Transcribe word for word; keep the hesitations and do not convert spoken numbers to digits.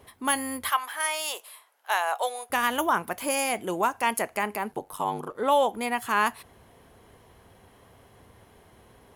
มันทำให้เอ่อองค์การระหว่างประเทศหรือว่าการจัดการการปกครองโลกเนี่ยนะคะ